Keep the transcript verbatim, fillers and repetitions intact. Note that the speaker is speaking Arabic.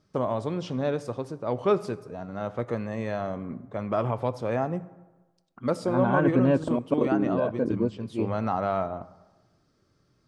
ما اظنش ان هي لسه خلصت او خلصت، يعني انا فاكر ان هي كان بقى لها فتره يعني. بس اللي انا هم عارف ان بيقولوا ان هي كانوا سيزون اتنين قربوا يعني اه بينزل من يقفلوا جزء شينسو فيها. مان على